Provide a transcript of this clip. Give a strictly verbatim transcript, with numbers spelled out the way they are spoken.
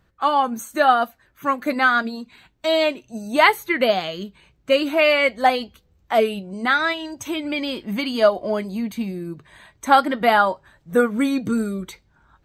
um stuff from Konami. And yesterday they had like a nine, ten minute video on YouTube talking about the reboot